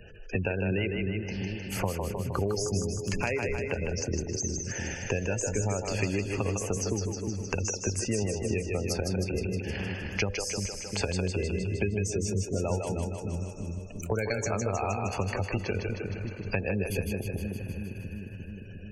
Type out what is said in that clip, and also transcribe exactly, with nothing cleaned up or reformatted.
in deinem Leben von großen Teilen deines Lebens. Denn das gehört für jeden von uns dazu, dass Beziehungen irgendwann zu Ende gehen, Jobs zu Ende gehen, Businesses nicht mehr laufen oder ganz andere Arten von Kapiteln ein Ende finden.